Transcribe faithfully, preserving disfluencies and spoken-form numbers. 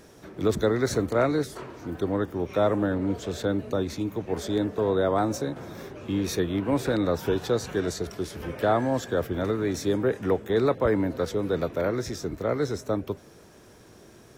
En los carriles centrales, sin temor a equivocarme, un sesenta y cinco por ciento de avance y seguimos en las fechas que les especificamos, que a finales de diciembre lo que es la pavimentación de laterales y centrales están totalmente